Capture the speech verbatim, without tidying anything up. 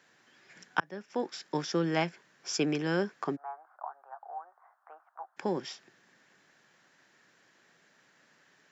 Other folks also left similar comments on their own Facebook posts.